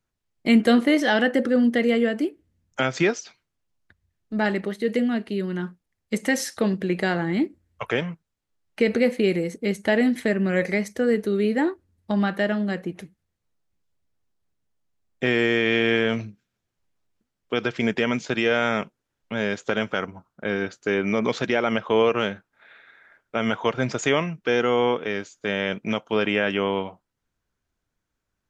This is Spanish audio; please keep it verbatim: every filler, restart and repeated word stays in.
Entonces, ahora te preguntaría yo a ti. Así es. Vale, pues yo tengo aquí una. Esta es complicada, ¿eh? Ok. ¿Qué prefieres? ¿Estar enfermo el resto de tu vida o matar a un gatito? Eh, pues definitivamente sería eh, estar enfermo. Este, no, no sería la mejor, eh, la mejor sensación, pero este, no podría yo